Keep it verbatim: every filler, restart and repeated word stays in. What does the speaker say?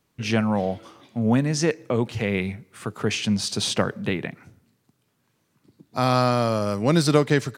general, when is it okay for Christians to start dating? Uh, when is it okay for